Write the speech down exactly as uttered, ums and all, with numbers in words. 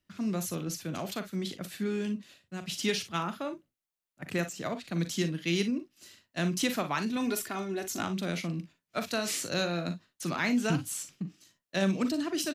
machen, was soll das für einen Auftrag für mich erfüllen. Dann habe ich Tiersprache, erklärt sich auch, ich kann mit Tieren reden. Ähm, Tierverwandlung, das kam im letzten Abenteuer schon öfters äh, zum Einsatz. ähm, und dann habe ich